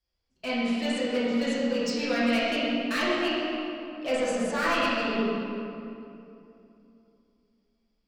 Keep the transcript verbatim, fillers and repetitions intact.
And physically, and physically too. I mean, I think, I think as a society,